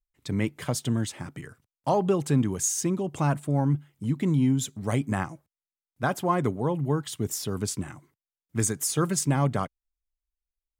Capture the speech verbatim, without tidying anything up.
to make customers happier. All built into a single platform you can use right now. That's why the world works with ServiceNow. Visit service now dot com.